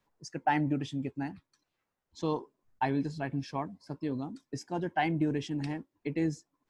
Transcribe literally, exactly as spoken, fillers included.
इसका time duration कितना है? सो I will just right in short, सत्ययुगम इसका जो टाइम ड्यूरेशन है इट इज